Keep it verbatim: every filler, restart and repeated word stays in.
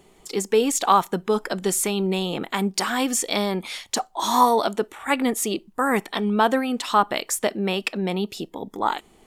is based off the book of the same name and dives in to all of the pregnancy, birth, and mothering topics that make many people blush.